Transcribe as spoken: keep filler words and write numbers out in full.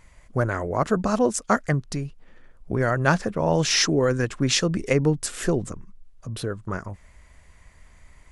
When our water bottles are empty, we are not at all sure that we shall be able to fill them, observed Mao.